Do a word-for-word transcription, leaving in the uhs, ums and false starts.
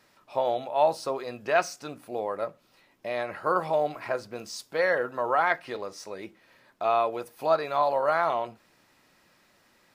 home also in Destin, Florida, and her home has been spared miraculously uh, with flooding all around.